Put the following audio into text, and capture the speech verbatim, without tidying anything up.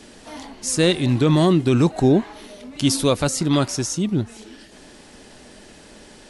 c'est une demande de locaux qui soient facilement accessibles